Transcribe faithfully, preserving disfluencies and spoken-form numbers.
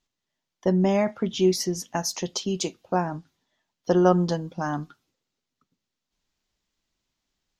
The mayor produces a strategic plan, the London Plan.